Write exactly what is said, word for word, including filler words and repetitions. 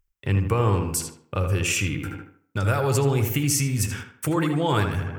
and bones of his sheep. Now that was only Theses forty-one.